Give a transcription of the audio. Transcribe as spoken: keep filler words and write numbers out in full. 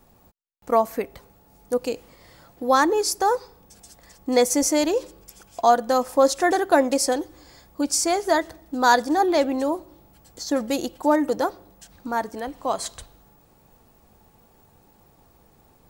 profit. Okay, one is the necessary or the first order condition which says that marginal revenue should be equal to the marginal cost.